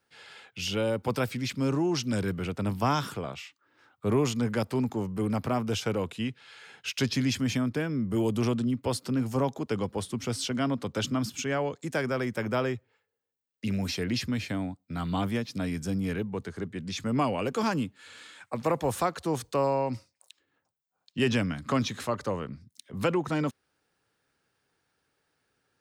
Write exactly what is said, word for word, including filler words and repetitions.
że potrafiliśmy różne ryby, że ten wachlarz różnych gatunków był naprawdę szeroki. Szczyciliśmy się tym, było dużo dni postnych w roku, tego postu przestrzegano, to też nam sprzyjało i tak dalej, i tak dalej. I musieliśmy się namawiać na jedzenie ryb, bo tych ryb jedliśmy mało. Ale kochani, a propos faktów, to jedziemy. Kącik faktowy. Według najnowszych